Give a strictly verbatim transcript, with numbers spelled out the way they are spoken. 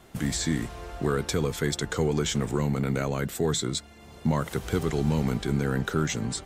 B C, where Attila faced a coalition of Roman and allied forces, marked a pivotal moment in their incursions.